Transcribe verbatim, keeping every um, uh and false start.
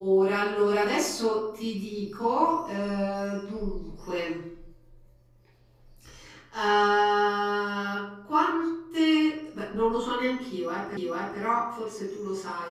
Ora, allora, adesso ti dico, eh, dunque, uh, quante, beh, non lo so neanch'io, eh, io, eh, però forse tu lo sai.